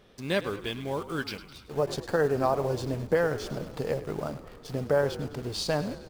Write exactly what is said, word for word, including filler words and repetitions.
never been more urgent. What's occurred in Ottawa is an embarrassment to everyone. It's an embarrassment to the Senate.